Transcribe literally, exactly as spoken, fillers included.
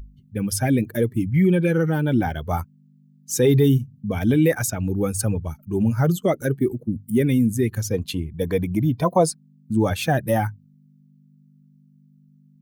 da misalin ƙarfe biyu na daren ranar Laraba. Sai dai ba lallai a samu ruwan sama ba domin har zuwa ƙarfe uku yanayin zai kasance daga digiri takwas zuwa sha ɗaya